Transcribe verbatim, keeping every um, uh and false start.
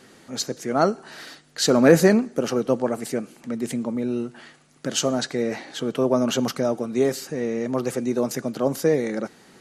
excepcional. Se lo merecen, pero sobre todo por la afición. veinticinco mil personas que, sobre todo cuando nos hemos quedado con diez, eh, hemos defendido once contra once.